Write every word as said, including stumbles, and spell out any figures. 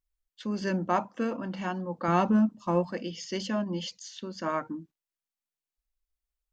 Zu Simbabwe und Herrn Mugabe brauche ich sicher nichts zu sagen.